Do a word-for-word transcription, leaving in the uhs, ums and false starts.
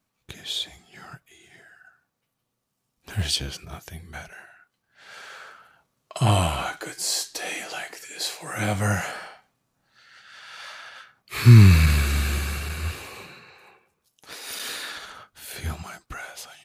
kissing your ear. There's just nothing better. Oh, I could stay like this forever. Hmm. Feel my breath on